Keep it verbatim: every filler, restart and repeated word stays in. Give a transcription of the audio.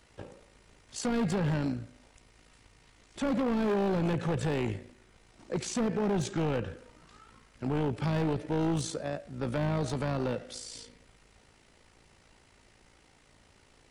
Say to him, take away all iniquity, accept what is good, and we will pay with bulls the vows of our lips.